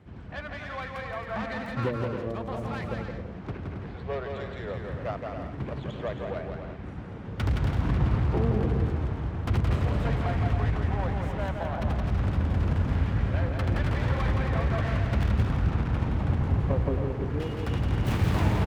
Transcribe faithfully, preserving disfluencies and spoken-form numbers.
Enemy U A V overhead. Alpha strike. This is loader two zero. Copy. Let's just strike away. Take my three deployed. Stand by. Enemy U A V overhead.